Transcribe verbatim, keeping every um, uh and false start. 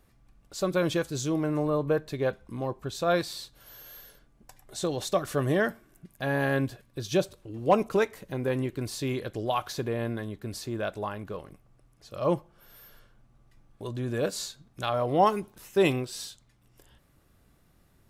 Sometimes you have to zoom in a little bit to get more precise. So we'll start from here, and it's just one click, and then you can see it locks it in, and you can see that line going. So we'll do this. Now I want things